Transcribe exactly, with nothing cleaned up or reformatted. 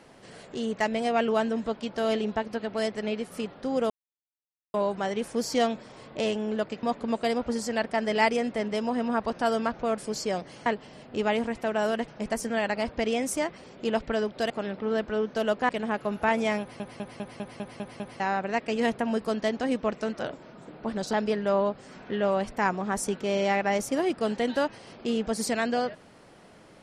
y también evaluando un poquito el impacto que puede tener Fitur o Madrid Fusión en lo que como queremos posicionar Candelaria. Entendemos, hemos apostado más por fusión y varios restauradores está haciendo una gran experiencia, y los productores con el Club de Producto Local que nos acompañan, la verdad que ellos están muy contentos y por tanto pues nosotros también lo, lo estamos, así que agradecidos y contentos y posicionando